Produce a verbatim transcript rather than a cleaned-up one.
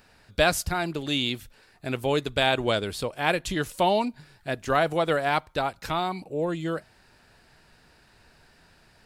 Best time to leave and avoid the bad weather. So add it to your phone at drive weather app dot com or your